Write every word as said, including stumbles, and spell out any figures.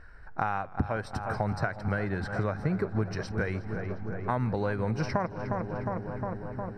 uh, post-contact meters, because I think it would just be unbelievable. I'm just trying to... Trying to, trying to, trying to